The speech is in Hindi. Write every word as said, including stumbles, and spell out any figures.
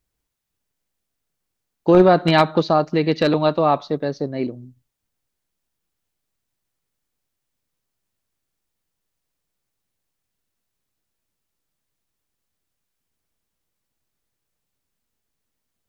कोई बात नहीं, आपको साथ लेके चलूंगा तो आपसे पैसे नहीं लूंगा।